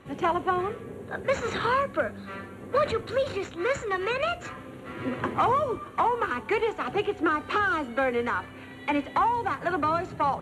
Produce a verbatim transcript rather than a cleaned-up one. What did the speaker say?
The telephone? Uh, Missus Harper, won't you please just listen a minute? Oh, oh my goodness, I think it's my pie's burning up. And it's all that little boy's fault.